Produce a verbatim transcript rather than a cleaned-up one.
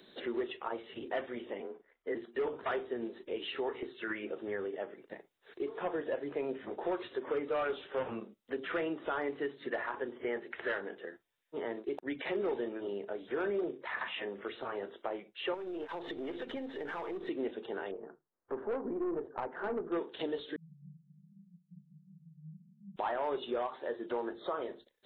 through which I see everything, is Bill Bryson's A Short History of Nearly Everything. It covers everything from quarks to quasars, from the trained scientist to the happenstance experimenter. And it rekindled in me a yearning passion for science by showing me how significant and how insignificant I am. Before reading this, I kind of wrote chemistry, biology off as a dormant science.